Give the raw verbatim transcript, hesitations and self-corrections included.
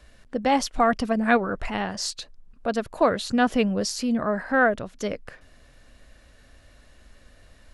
The best part of an hour passed, but of course nothing was seen or heard of Dick.